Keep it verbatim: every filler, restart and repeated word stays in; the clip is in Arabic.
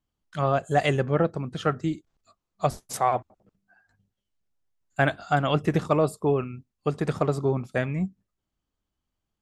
اه لا، اللي بره تمنتاشر دي اصعب. انا انا قلت دي خلاص جون، قلت دي خلاص جون، فاهمني؟